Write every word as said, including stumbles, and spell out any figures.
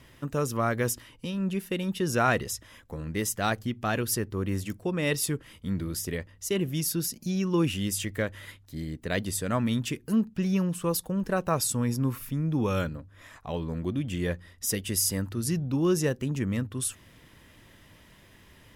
vagas em diferentes áreas, com destaque para os setores de comércio, indústria, serviços e logística, que tradicionalmente ampliam suas contratações no fim do ano. Ao longo do dia, setecentos e doze atendimentos